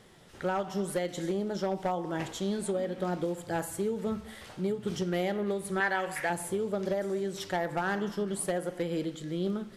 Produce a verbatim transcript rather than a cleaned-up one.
Cláudio José de Lima, João Paulo Martins, Wellington Adolfo da Silva, Nilton de Melo, Losmar Alves da Silva, André Luiz de Carvalho, Júlio César Ferreira de Lima,